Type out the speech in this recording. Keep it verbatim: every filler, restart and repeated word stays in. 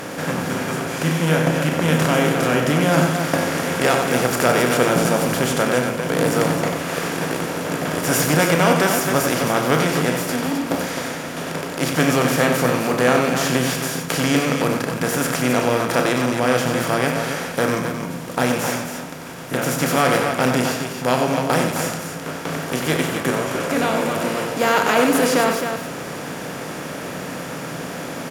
Gib mir, gib mir drei, drei Dinge. Ja, ich habe es gerade eben schon, als es auf dem Tisch stand. Also, das ist wieder genau das, was ich mag. Wirklich jetzt. Ich bin so ein Fan von modern, schlicht, clean und das ist clean, aber gerade eben war ja schon die Frage. Ähm, eins. Jetzt ist die Frage an dich. Warum eins? Ich, ich, genau. Genau. Ja, eins ist ja...